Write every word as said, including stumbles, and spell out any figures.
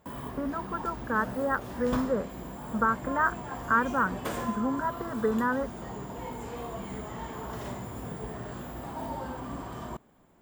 ᱛᱮᱱᱚᱠᱚᱫᱚ ᱠᱟᱴ ᱨᱮᱭᱟᱜ ᱯᱷᱨᱮᱢ ᱨᱮ ᱵᱟᱠᱞᱟ ᱟᱨᱵᱟᱝ ᱰᱷᱚᱸᱜᱟᱛᱮ ᱵᱮᱱᱟᱣᱮᱫ